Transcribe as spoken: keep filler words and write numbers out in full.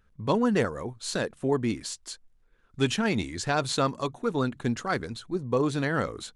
Bow and arrow set for beasts. The Chinese have some equivalent contrivance with bows and arrows.